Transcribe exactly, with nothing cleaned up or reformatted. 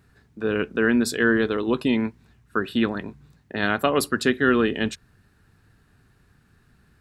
They're, they're in this area, they're looking for healing. And I thought it was particularly interesting